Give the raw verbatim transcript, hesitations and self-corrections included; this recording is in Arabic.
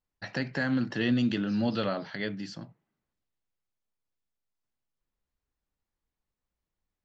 محتاج تعمل تريننج للموديل على الحاجات دي، صح؟